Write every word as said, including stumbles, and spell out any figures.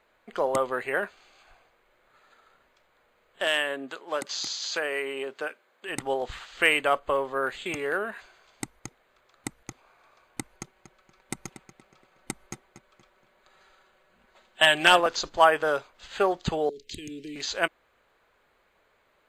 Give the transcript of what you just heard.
wrinkle over here. And let's say that it will fade up over here. And now let's apply the fill tool to these